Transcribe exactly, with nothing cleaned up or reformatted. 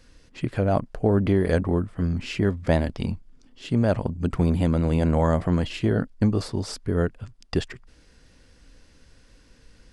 She cut out poor dear Edward from sheer vanity. She meddled between him and Leonora from a sheer imbecile spirit of district.